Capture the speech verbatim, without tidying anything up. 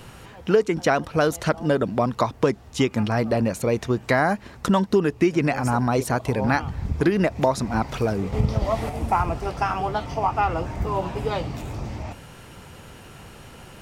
เลือดจังจามเพลทัดในดมบอลก่อเปิดเจียกันไล่ได้เนสไรทวีกาขนมตู้ในตีจะในอนามัยสาธารณะหรือเนบอสมาเพลย์